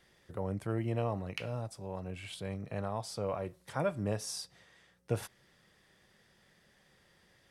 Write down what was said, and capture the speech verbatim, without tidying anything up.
going through, you know, I'm like, oh, that's a little uninteresting. And also, I kind of miss the